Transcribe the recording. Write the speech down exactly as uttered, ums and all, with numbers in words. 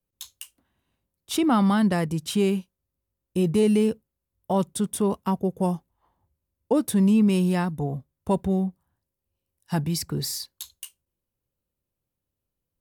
Chimamanda Adichie edele ọtụtụ akwụkwọ, otu n'ime ya bụ Purple Hibiscus.